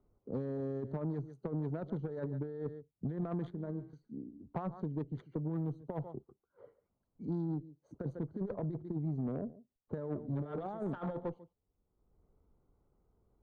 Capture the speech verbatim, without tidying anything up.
to nie, to nie znaczy, że jakby my mamy się na nich patrzeć w jakiś szczególny sposób. I z perspektywy obiektywizmu tę moralną